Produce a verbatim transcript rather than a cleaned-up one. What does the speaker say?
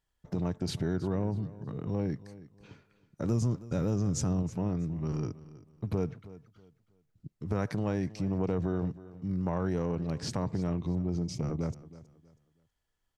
in like the spirit realm. Like that doesn't that doesn't sound fun, but but but I can like you know whatever Mario and like stomping on Goombas and stuff. That's